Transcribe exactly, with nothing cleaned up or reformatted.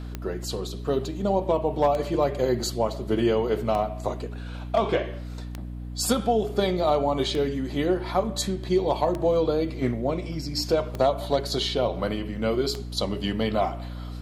great source of protein. You know what, blah, blah, blah. If you like eggs, watch the video. If not, fuck it. Okay. Simple thing I want to show you here, how to peel a hard-boiled egg in one easy step without flex a shell. Many of you know this, some of you may not.